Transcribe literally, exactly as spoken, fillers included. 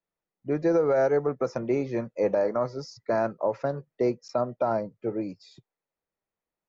Due to the variable presentation, a diagnosis can often take some time to reach.